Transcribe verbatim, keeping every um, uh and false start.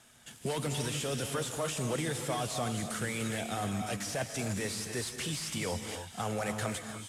Welcome to the show. The first question, what are your thoughts on Ukraine um, accepting this, this peace deal um, when it comes